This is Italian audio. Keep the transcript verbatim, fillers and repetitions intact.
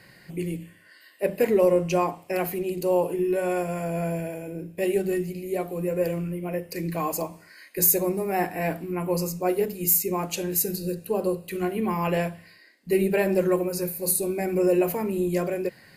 e per loro già era finito il, eh, il periodo idilliaco di avere un animaletto in casa, che secondo me è una cosa sbagliatissima, cioè nel senso, se tu adotti un animale devi prenderlo come se fosse un membro della famiglia, prendere